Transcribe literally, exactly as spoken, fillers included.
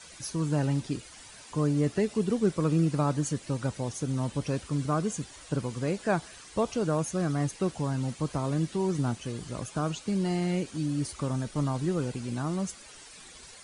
su zelenki, koji je tek u drugoj polovini dvadesetog, a posebno početkom dvadeset prvog veka, počeo da osvaja mesto kojemu po talentu, značaju zaostavštine i skoro neponovljivoj originalnost